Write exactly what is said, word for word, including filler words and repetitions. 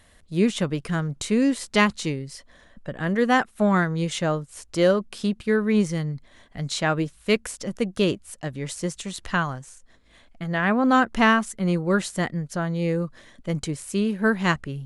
You shall become two statues, but under that form you shall still keep your reason, and shall be fixed at the gates of your sister's palace. And I will not pass any worse sentence on you than to see her happy.